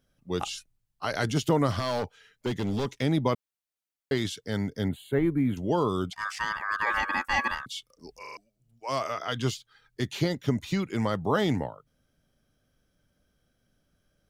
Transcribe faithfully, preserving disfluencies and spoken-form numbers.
which I, I just don't know how they can look anybody in the face and, and say these words. Uh, I just, it can't compute in my brain, Mark.